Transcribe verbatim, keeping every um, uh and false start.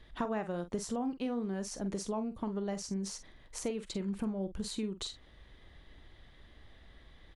However, this long illness and this long convalescence saved him from all pursuit.